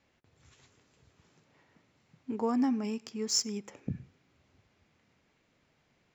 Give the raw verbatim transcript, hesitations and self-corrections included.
gonna make you sweet